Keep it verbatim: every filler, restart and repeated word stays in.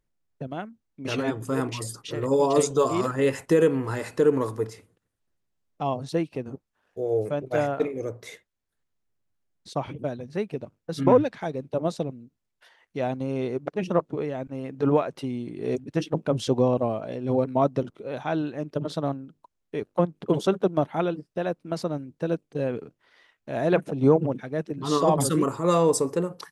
تمام. مش هي تمام، فاهم مش قصدك، مش اللي هي هو مش قصده هيجيلك. هيحترم هيحترم رغبتي. اه زي كده. و- فانت وهيحترم ارادتي. صح فعلا زي كده. بس بقول امم. لك حاجه، انت مثلا يعني بتشرب يعني دلوقتي بتشرب كم سيجاره اللي هو المعدل؟ هل انت مثلا كنت وصلت لمرحله للثلاث مثلا ثلاث علب في اليوم والحاجات انا الصعبه اقصى دي؟ مرحله وصلت لها